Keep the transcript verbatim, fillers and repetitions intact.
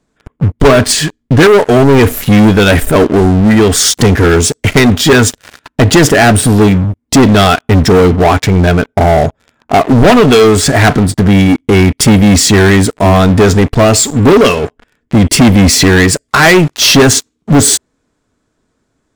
but there were only a few that I felt were real stinkers, and just I just absolutely did not enjoy watching them at all. Uh, one of those happens to be a T V series on Disney Plus, Willow, the T V series. I just was